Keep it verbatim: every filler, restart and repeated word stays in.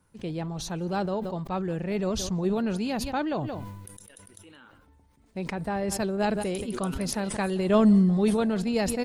Que ya hemos saludado con Pablo Herreros. Muy buenos días, Pablo. Encantada de saludarte. Y con César Calderón. Muy buenos días,